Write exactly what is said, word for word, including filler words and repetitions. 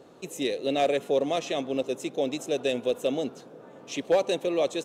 În a reforma și a îmbunătăți condițiile de învățământ și poate în felul acesta